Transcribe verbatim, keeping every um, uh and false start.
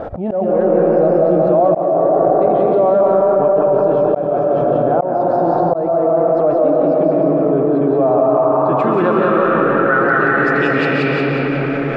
you know, where these other teams are, what their expectations are, what their position by position analysis is like. So I think it's going to be really good to, uh, to truly have a